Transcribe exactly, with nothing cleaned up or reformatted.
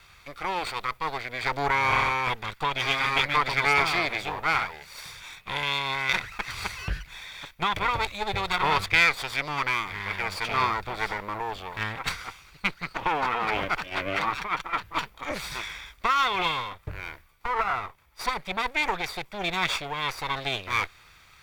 Incrocio, tra poco ci dice pure eh, il codice, il codice del civico, dai. Eh, no, però io vi devo dare una... Oh, scherzo Simone, perché se no tu sei permaloso. Paolo! Eh. Senti, ma è vero che se tu rinasci vuoi essere allegro? Eh.